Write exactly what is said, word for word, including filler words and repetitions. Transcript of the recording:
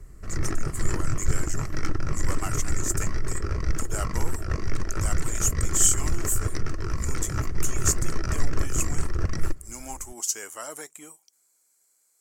Le voyant dégageant, nous va marcher en instincté. Tout d'abord, d'après l'inspection nous fait, nous disons qui instincté ont besoin, nous montrons au serveur avec eux.